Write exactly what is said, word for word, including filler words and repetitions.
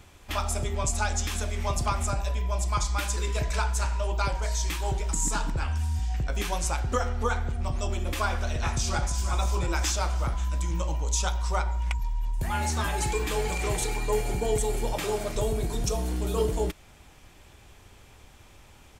Facts, everyone's tight jeans, everyone's vans and everyone's mash man till they get clapped at, no direction, go get a sack now. Everyone's like brak brak, not knowing the vibe that it attracts. And I pull it like Shadrach and do nothing but chat crap. Man, it's fine, it's done low, the flow, simple local moles, over, I blow my dome in good job, for low